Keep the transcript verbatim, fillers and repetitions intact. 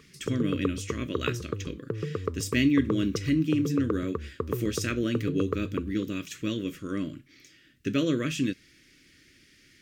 Tormo and Ostrava last October. The Spaniard won ten games in a row before Sabalenka woke up and reeled off twelve of her own. The Belarusian is